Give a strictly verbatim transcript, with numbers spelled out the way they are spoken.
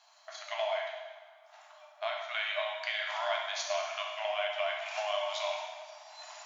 glide. Hopefully I'll get it right this time and not glide like miles off.